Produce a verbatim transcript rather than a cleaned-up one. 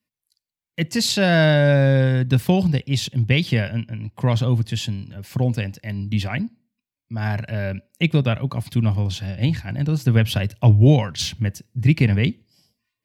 Het is, uh, de volgende is een beetje een, een crossover tussen frontend en design. Maar uh, ik wil daar ook af en toe nog wel eens heen gaan. En dat is de website Awards met drie keer een W.